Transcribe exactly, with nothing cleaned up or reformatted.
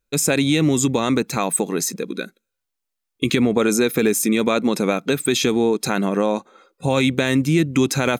سر یه موضوع با هم به توافق رسیده بودن. اینکه مبارزه فلسطینیا باید متوقف بشه و تنها راه پایبندی دو طرف